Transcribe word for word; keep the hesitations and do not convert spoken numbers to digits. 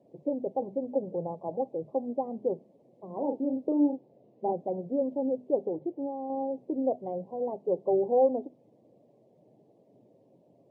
trên cái tầng trên cùng của nó có một cái không gian kiểu khá là riêng tư và dành riêng cho những kiểu tổ chức uh, sinh nhật này hay là kiểu cầu hôn.